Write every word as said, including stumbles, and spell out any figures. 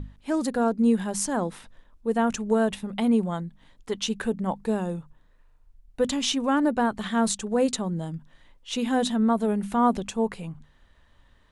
Hildegard knew herself, without a word from anyone, that she could not go. But as she ran about the house to wait on them, she heard her mother and father talking.